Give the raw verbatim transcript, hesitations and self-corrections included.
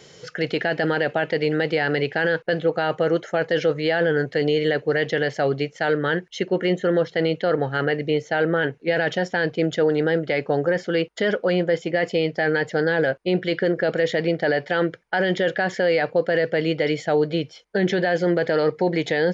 criticat de mare parte din media americană pentru că a apărut foarte jovial în întâlnirile cu regele saudit Salman și cu prințul moștenitor Mohammed bin Salman, iar aceasta în timp ce unii membri ai Congresului cer o investigație internațională, implicând că președintele Trump ar încerca să îi acopere pe liderii saudiți. În ciuda zâmbetelor publice,